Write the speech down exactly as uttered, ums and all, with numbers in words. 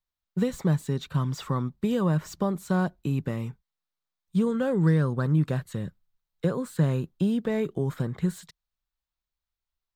This message comes from B O F sponsor eBay. You'll know real when you get it. It'll say eBay Authenticity.